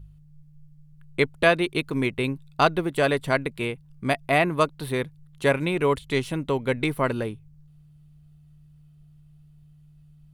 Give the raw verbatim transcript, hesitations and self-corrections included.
ਇਪਟਾ ਦੀ ਇਕ ਮੀਟਿੰਗ ਅੱਧ ਵਿਚਾਲੇ ਛੱਡ ਕੇ ਮੈਂ ਐਨ ਵਕਤ ਸਿਰ ਚਰਨੀ ਰੋਡ ਸਟੇਸ਼ਨ ਤੋਂ ਗੱਡੀ ਫੜ ਲਈ.